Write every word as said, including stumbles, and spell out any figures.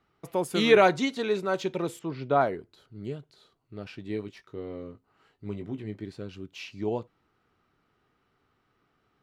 остался... И родители, значит, рассуждают. Нет, наша девочка, мы не будем ей пересаживать чьё-то.